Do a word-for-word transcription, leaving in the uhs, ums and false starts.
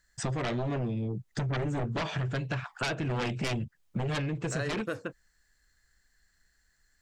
سفر عموما وتروح تنزل البحر، فانت حققت الهوايتين، منها ان انت سافرت ايوه.